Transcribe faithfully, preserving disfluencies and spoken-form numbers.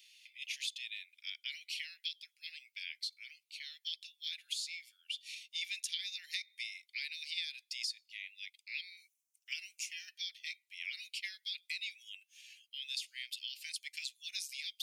I'm interested in. I, I don't care about the running backs. I don't care about the wide receivers. Even Tyler Higbee, I know he had a decent game. Like, I'm, I don't care about Higbee. I don't care about anyone on this Rams offense because what is the upside?